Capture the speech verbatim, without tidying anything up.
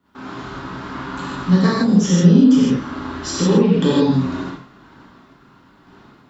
На каком цементе строить дом?